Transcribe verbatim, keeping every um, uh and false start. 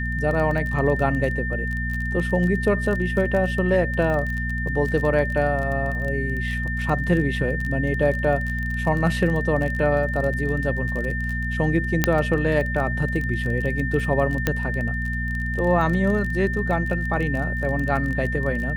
যারা অনেক ভালো গান গাইতে পারে। তো সঙ্গীত চর্চা বিষয়টা আসলে একটা বলতে পারো একটা এই সাধ্যের বিষয়, মানে এটা একটা সন্ন্যাসের মতো অনেকটা তারা জীবনযাপন করে। সঙ্গীত কিন্তু আসলে একটা আধ্যাত্মিক বিষয়, এটা কিন্তু সবার মধ্যে থাকে না। তো আমিও যেহেতু গান টান পারি না, তেমন গান গাইতে পারি না,